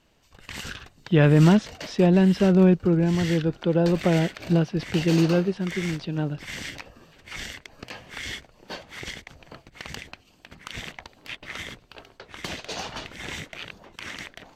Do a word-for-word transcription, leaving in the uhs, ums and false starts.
Y además se ha lanzado el programa de doctorado para las especialidades antes mencionadas.